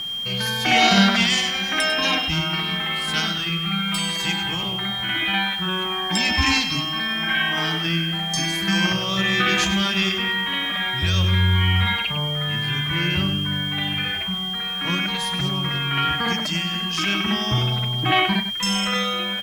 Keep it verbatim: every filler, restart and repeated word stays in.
Где же мой